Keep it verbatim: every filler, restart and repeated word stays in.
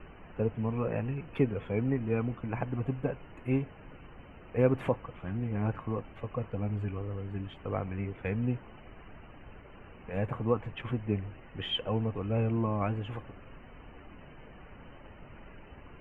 تالت مرة يعني كده فاهمني، اللي هي ممكن لحد ما تبدأ ايه هي بتفكر فاهمني، يعني هتاخد وقت تفكر طب انزل ولا ما انزلش طب اعمل ايه فاهمني، يعني هتاخد وقت تشوف الدنيا، مش اول ما تقول لها يلا عايز اشوفك